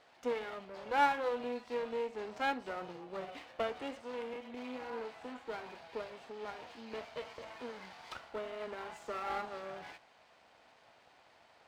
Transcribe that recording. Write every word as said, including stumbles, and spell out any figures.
Damn it, I don't need to listen, time's on the way. But this will hit me hard, feels like a place like me. When I saw her